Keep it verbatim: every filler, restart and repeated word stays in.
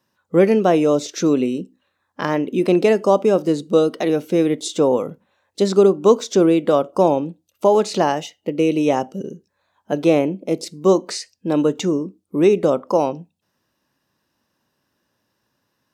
written by yours truly, and you can get a copy of this book at your favorite store. Just go to books2read.com forward slash the Daily Apple. Again, it's books number two read.com